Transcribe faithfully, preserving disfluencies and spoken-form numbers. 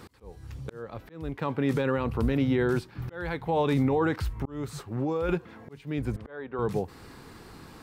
So they're a Finland company, been around for many years. Very high quality Nordic spruce wood, which means it's very durable.